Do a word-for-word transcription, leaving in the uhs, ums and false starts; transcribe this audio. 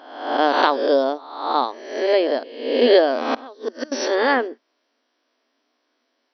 好歌哦，那个那个，嗯。